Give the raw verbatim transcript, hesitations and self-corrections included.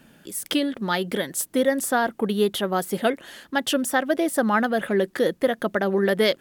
Skilled migrants திறன்சார் குடியேற்றவாசிகள் மற்றும் சர்வதேச மாணவர்களுக்கு திறக்கப்பட உள்ளது.